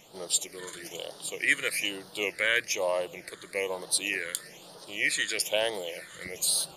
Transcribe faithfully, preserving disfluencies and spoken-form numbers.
and there's stability there. So even if you do a bad jibe and put the boat on its ear, you usually just hang there, and it's